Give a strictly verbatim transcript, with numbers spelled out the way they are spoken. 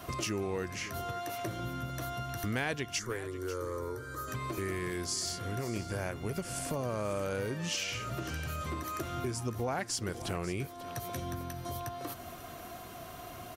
George. Magic training, though, is... We don't need that. Where the fudge is the blacksmith, Tony?